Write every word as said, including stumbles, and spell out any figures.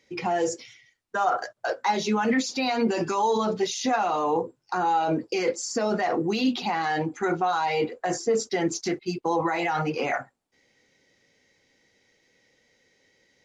because the as you understand the goal of the show, um, it's so that we can provide assistance to people right on the air.